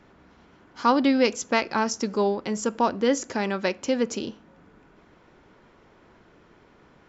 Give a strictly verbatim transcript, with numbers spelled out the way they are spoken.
How do you expect us to go and support this kind of activity?